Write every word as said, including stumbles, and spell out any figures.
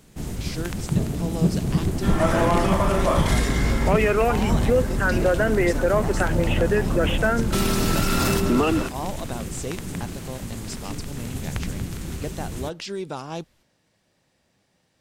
Shirts and polos active. آیا راهی جز تن دادن به اعتراف تحمیل شده داشتن؟ من all about safe, ethical and responsible manufacturing. Get that luxury vibe.